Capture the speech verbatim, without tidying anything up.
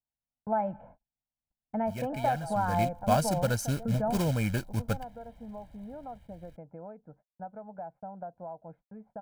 like, and I think that's why பாசுபரசு முப்புரோமைடு உற்பத்தி na promulgação da atual Constituição